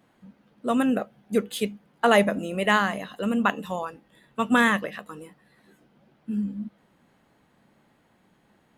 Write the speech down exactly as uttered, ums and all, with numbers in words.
แล้วมันแบบหยุดคิดอะไรแบบนี้ไม่ได้อะค่ะ แล้วมันบั่นทอนมาก ๆ เลยค่ะตอนเนี้ย อืม